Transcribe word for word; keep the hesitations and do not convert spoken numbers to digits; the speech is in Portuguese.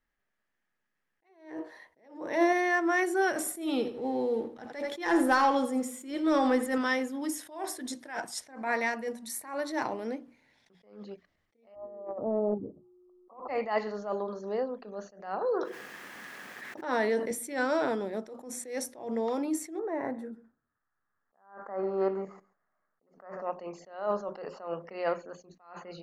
É é mais assim, o até que as aulas em si não, mas é mais o esforço de tra de trabalhar dentro de sala de aula, né. Entendi. Hum, qual que é a idade dos alunos mesmo que você dá aula? Ah, eu esse ano eu tô com o sexto ao nono e ensino médio. Ah, tá. E eles prestam atenção, são pe são crianças, assim, fáceis de